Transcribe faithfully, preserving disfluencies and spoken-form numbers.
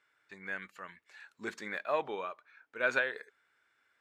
them from lifting the elbow up. But as I